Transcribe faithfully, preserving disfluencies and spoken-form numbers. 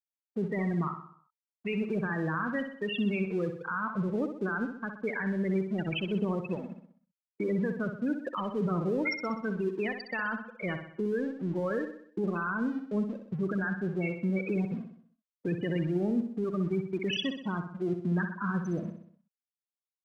zu Dänemark. Wegen ihrer Lage zwischen den U S A und Russland hat sie eine militärische Bedeutung. Die Insel verfügt auch über Rohstoffe wie Erdgas, Erdöl, Gold, Uran und sogenannte seltene Erden. Durch die Region führen wichtige Schifffahrtsrouten nach Asien.